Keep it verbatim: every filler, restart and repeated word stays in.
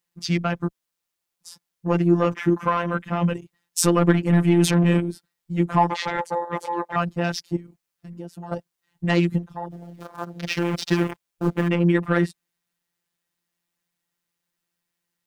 To you by whether you love true crime or comedy, celebrity interviews or news, you call the shots on your podcast queue. And guess what? Now you can call them on your auto insurance too. With the name your price.